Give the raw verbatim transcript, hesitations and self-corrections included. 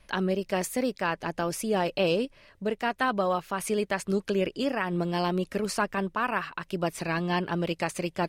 Amerika Serikat atau C I A berkata bahwa fasilitas nuklir Iran mengalami kerusakan parah akibat serangan Amerika Serikat